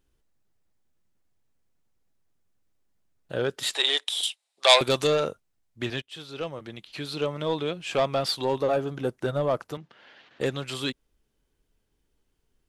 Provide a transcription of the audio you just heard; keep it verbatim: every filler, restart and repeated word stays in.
Evet işte ilk dalgada bin üç yüz lira mı bin iki yüz lira mı ne oluyor? Şu an ben Slow Dive'ın biletlerine baktım. En ucuzu